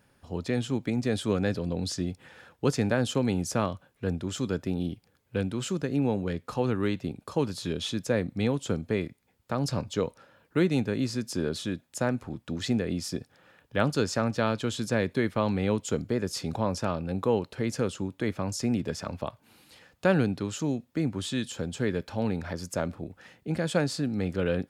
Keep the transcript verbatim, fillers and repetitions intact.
火箭术、冰箭术的那种东西。我简单说明一下冷读术的定义。冷读术的英文为 cold reading， cold 指的是在没有准备当场就， reading 的意思指的是占卜读心的意思。两者相加，就是在对方没有准备的情况下，能够推测出对方心里的想法。但冷读术并不是纯粹的通灵还是占卜，应该算是每个人